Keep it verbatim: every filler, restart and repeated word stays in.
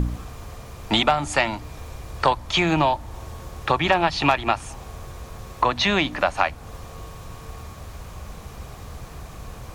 にばん線特急の扉が閉まります。ご注意ください。